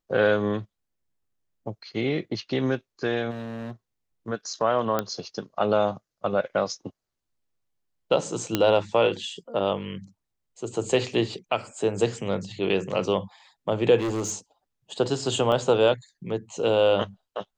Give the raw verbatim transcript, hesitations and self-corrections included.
Ähm, okay, ich gehe mit dem, mit zweiundneunzig, dem aller, allerersten. Das ist leider falsch. Ähm, es ist tatsächlich achtzehnhundertsechsundneunzig gewesen. Also mal wieder dieses statistische Meisterwerk mit äh,